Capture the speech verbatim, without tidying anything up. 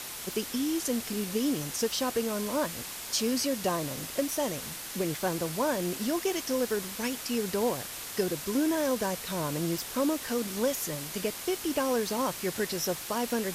With the ease and convenience of shopping online, choose your diamond and setting. When you find the one, you'll get it delivered right to your door. Go to Blue Nile dot com and use promo code LISTEN to get fifty dollars off your purchase of five hundred